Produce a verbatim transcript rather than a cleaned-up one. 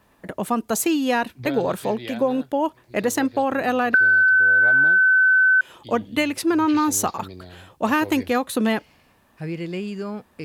Och fantasier, det går folk igång på. Är det sen porr eller är det... Och det är liksom en annan sak. Och här tänker jag också med...